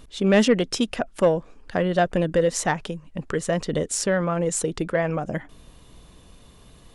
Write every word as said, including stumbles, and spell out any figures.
She measured a teacup full, tied it up in a bit of sacking, and presented it ceremoniously to grandmother.